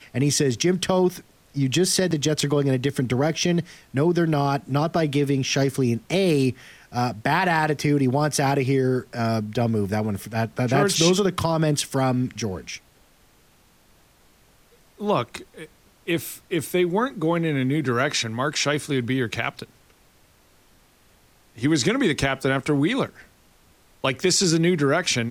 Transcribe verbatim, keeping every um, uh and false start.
And he says, Jim Toth, you just said the Jets are going in a different direction. No, they're not. Not by giving Scheifele an A. Uh, bad attitude. He wants out of here. Uh, dumb move. That one. That, that that's those are the comments from George. Look, if if they weren't going in a new direction, Mark Scheifele would be your captain. He was going to be the captain after Wheeler. Like, this is a new direction.